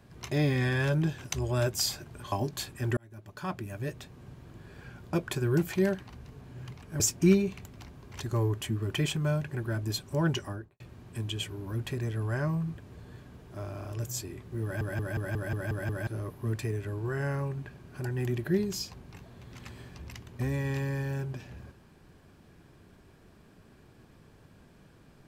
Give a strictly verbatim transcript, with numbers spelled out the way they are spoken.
And let's Alt and drag up a copy of it up to the roof here. Press E to go to rotation mode. I'm going to grab this orange arc and just rotate it around. Uh, let's see, we were ever, ever, ever, ever, ever, ever, ever, so rotate it around one hundred eighty degrees. And